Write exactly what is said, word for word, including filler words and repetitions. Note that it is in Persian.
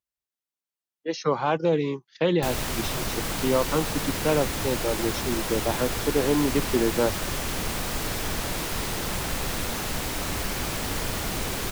یه شوهر داریم، خیلی حسودیش میشه. قیافم کوچیک‌تر از پدرم نشون میده و همیشه بهم میگه پیرزن.